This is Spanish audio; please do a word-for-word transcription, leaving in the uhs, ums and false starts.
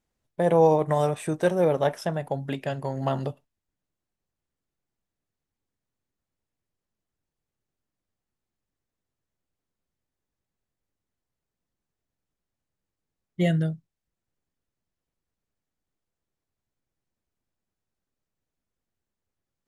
Pero no, de los shooters de verdad que se me complican con mando. Entiendo.